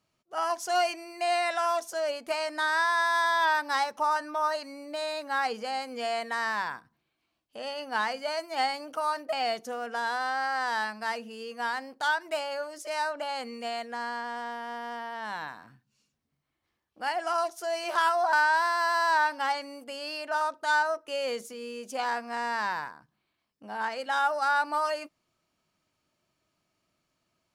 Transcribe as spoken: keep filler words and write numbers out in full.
Bọc sôi nê lo sôi thế na ngài con môi nê ngài dên dên na he ngài dên dên con tê chô la ngài hi ngàn tám đều xeo đen nê na ngài lo sôi hao à ngài đi lo tao kê si chang à ngài lao à môi